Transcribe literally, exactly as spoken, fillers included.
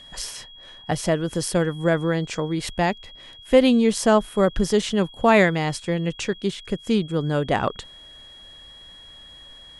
I said with a sort of reverential respect. "Fitting yourself for a position of choir master in a Turkish cathedral, no doubt."